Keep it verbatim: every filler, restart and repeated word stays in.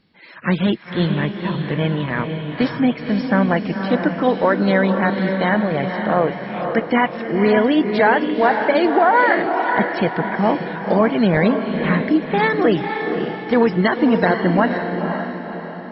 I hate skiing myself, but anyhow, this makes them sound like a typical, ordinary, happy family, I suppose. But that's really just what they were. A typical, ordinary, happy family. There was nothing about them whatsoever.